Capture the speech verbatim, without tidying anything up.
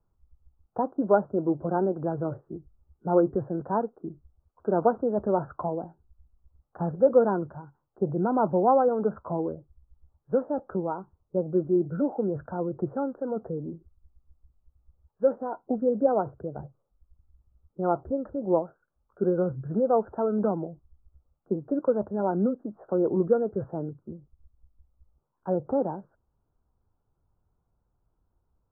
Taki właśnie był poranek dla Zosi, małej piosenkarki, która właśnie zaczęła szkołę. Każdego ranka, kiedy mama wołała ją do szkoły, Zosia czuła, jakby w jej brzuchu mieszkały tysiące motyli. Zosia uwielbiała śpiewać. Miała piękny głos, który rozbrzmiewał w całym domu, kiedy tylko zaczynała nucić swoje ulubione piosenki. Ale teraz